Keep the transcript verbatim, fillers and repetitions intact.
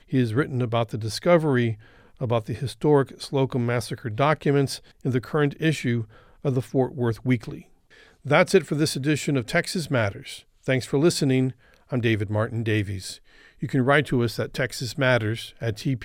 He has written about the discovery about the historic Slocum Massacre documents in the current issue of the Fort Worth Weekly. That's it for this edition of Texas Matters. Thanks for listening. I'm David Martin Davies. You can write to us at Texas Matters at T